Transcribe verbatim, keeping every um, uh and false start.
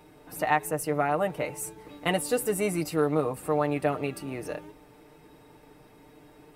to access your violin case, and it's just as easy to remove for when you don't need to use it.